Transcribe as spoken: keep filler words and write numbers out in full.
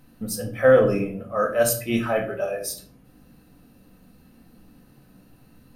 and parylene are sp hybridized.